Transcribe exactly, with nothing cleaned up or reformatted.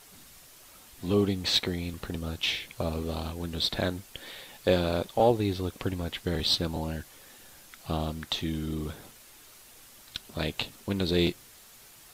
loading screen pretty much of uh, Windows ten. Uh, all these look pretty much very similar um, to like Windows eight,